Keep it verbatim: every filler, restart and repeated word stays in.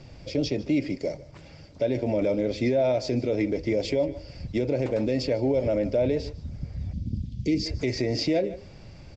científica, tales como la universidad, centros de investigación y otras dependencias gubernamentales, es esencial